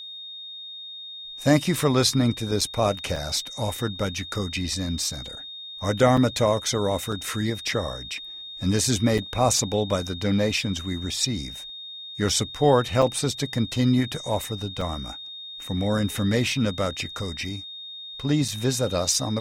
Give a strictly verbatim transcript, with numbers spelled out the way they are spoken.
Thank you for listening to this podcast offered by Jikoji Zen Center. Our Dharma talks are offered free of charge, and this is made possible by the donations we receive. Your support helps us to continue to offer the Dharma. For more information about Jikoji, please visit us on the